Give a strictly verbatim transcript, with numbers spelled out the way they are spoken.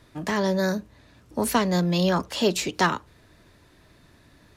长大了呢，我反而没有 catch 到